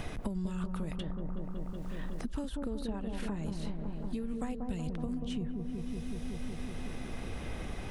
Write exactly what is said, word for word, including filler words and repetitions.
Oh, Margaret, the post goes out at five. You'll write by it, won't you?